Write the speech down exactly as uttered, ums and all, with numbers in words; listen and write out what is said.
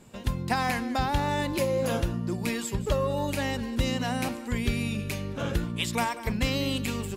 Tired mind, yeah, the whistle blows and then I'm free. It's like an angel's